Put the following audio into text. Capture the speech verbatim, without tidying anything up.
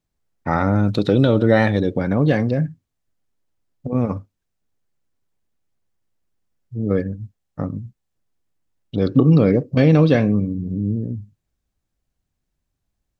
À, tôi tưởng đâu tôi ra thì được bà nấu cho ăn chứ. Đúng không? Người à, được đúng người gấp mấy nấu cho ăn.